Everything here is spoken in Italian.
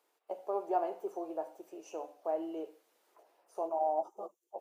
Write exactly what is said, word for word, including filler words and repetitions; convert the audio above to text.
E poi ovviamente i fuochi d'artificio, quelli sono